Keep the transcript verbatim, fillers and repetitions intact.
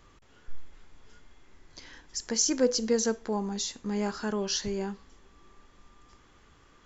спасибо тебе за помощь моя хорошее